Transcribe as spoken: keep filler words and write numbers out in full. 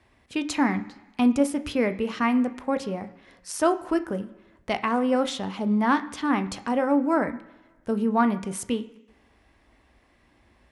She turned and disappeared behind the portiere so quickly that Alyosha had not time to utter a word, though he wanted to speak.